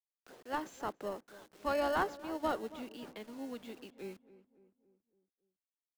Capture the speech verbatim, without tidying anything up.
Last supper. For your last meal, what would you eat and who would you eat with?